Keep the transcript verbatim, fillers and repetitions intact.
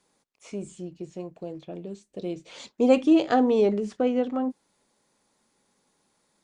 Sí, sí, que se encuentran los tres. Mira que a mí el Spider-Man